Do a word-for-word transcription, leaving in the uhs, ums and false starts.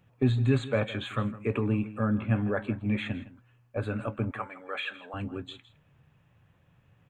His dispatches from Italy earned him recognition as an up-and-coming Russian language